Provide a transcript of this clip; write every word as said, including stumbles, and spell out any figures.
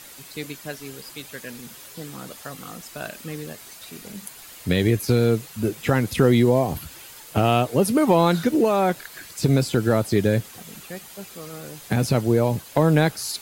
to because he was featured in, in one of the promos, but maybe that's cheating. Maybe it's uh, the, trying to throw you off. Uh, let's move on. Good luck to Mister Graziadei. As have we all. Our next